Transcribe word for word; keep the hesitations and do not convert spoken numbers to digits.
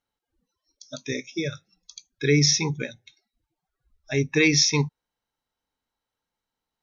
Até aqui, ó, três e cinquenta. Aí três e cinquenta.